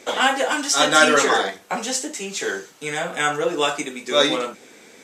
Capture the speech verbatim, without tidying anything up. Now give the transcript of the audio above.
I, I'm just a uh, teacher. Am I. I'm just a teacher, you know, and I'm really lucky to be doing well, what I'm